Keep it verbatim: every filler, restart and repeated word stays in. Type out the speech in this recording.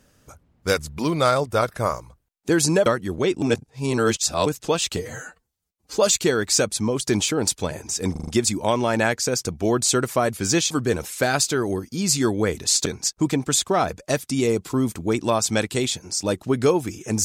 That's Blue Nile dot com. There's never start your weight limit with PlushCare. PlushCare accepts most insurance plans and gives you online access to board-certified physicians. Ever been a faster or easier way to students who can prescribe F D A-approved weight loss medications like Wegovy and